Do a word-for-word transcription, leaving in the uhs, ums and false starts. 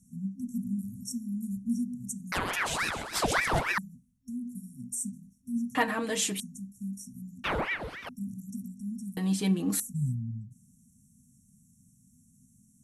看他们的视频的那些民俗，